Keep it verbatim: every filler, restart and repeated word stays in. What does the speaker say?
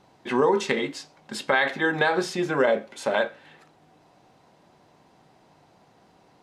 It rotates, the spectator never sees the red set,